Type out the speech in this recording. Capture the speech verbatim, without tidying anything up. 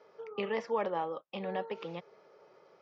y resguardado en una pequeña